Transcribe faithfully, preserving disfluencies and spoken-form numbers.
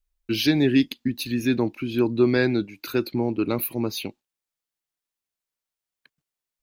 Générique utilisé dans plusieurs domaines du traitement de l'information.